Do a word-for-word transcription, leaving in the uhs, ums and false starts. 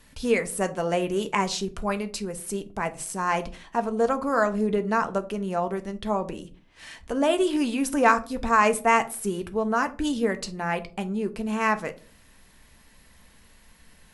"Here," said the lady, as she pointed to a seat by the side of a little girl who did not look any older than Toby. "The lady who usually occupies that seat will not be here tonight, and you can have it."